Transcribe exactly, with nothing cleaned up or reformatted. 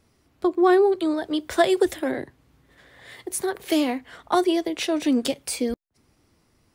But why won't you let me play with her? It's not fair. All the other children get to.